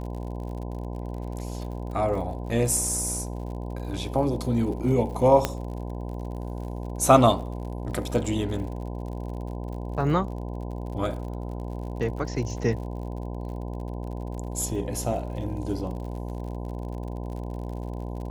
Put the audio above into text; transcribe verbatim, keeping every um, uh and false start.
Alors, S... J'ai pas envie de retourner au E encore. Sanaa, la capitale du Yémen. Sanaa? Ouais. Je savais pas que ça existait. C'est S A N deux A.